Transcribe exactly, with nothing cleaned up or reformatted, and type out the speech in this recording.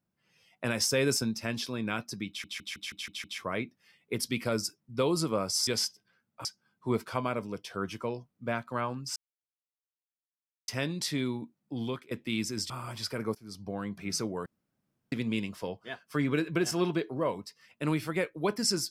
And I say this intentionally not to be tr- tr- tr- tr- tr- trite. It's because those of us just who have come out of liturgical backgrounds tend to look at these as, oh, I just got to go through this boring piece of work, even meaningful yeah. for you, but, it, but it's yeah. a little bit rote. And we forget what this is